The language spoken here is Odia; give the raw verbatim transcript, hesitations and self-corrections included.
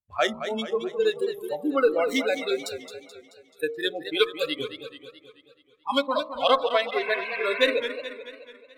ଭାଇ ଭଉଣୀଙ୍କ ଭିତରେ ଯୋଉ ସବୁବେଳେ ଲଢ଼େଇ ଲାଗି ରହିଛି ସେଥିରେ ମୁଁ ବିରକ୍ତ ହେଇଗଲି। ଆମେ କଣ ଘର ପାଇଁ ରହିପାରିବା?